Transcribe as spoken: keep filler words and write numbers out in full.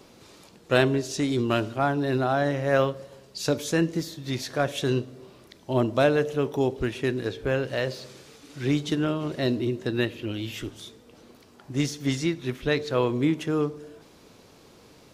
Prime Minister Imran Khan and I held substantive discussion on bilateral cooperation as well as regional and international issues. This visit reflects our mutual